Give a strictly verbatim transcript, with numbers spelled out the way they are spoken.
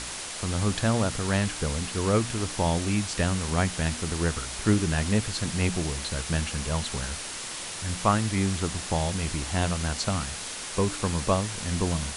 From the hotel at the ranch village, the road to the fall leads down the right bank of the river, through the magnificent maple woods I've mentioned elsewhere, and fine views of the fall may be had on that side, both from above and below.